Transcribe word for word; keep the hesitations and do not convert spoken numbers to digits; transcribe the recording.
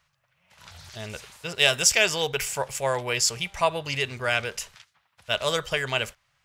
And, this, yeah, this guy's a little bit far, far away, so he probably didn't grab it. That other player might have